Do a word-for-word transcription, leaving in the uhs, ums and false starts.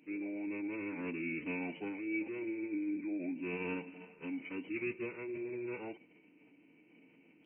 يحصلون ما عليها صعيدا جرزا أم حسبت أن